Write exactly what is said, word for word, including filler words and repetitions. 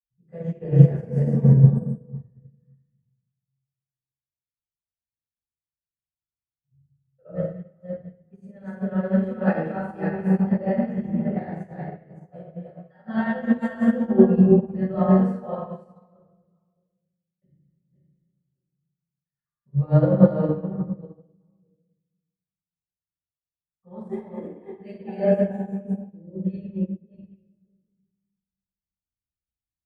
Fica de pé. Piscina natural de Atibaia. Eu passei a piscina dela em quinze reais. Na área de piscina do clube, eu dou as fotos. Vamos, vamos. Com certeza. Tem criança.